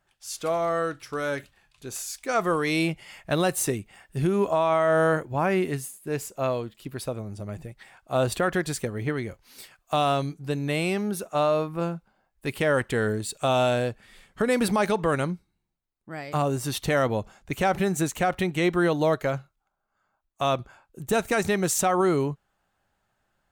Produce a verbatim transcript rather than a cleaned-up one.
Star Trek Discovery. And let's see, who are, why is this? Oh, Kiefer Sutherland's on my thing. Uh, Star Trek Discovery. Here we go. Um, the names of the characters. Uh, her name is Michael Burnham. Right. Oh, this is terrible. The captain's is Captain Gabriel Lorca. Um, Death Guy's name is Saru.